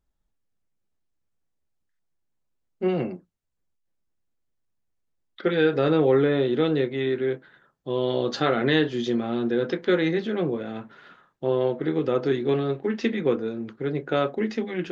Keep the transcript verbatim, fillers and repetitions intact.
음, 그래. 나는 원래 이런 얘기를, 어, 잘 안 해주지만 내가 특별히 해주는 거야. 어, 그리고 나도 이거는 꿀팁이거든. 그러니까 꿀팁을